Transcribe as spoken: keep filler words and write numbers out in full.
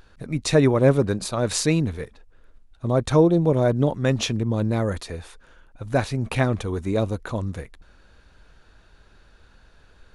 Let me tell you what evidence I have seen of it." And I told him what I had not mentioned in my narrative of that encounter with the other convict.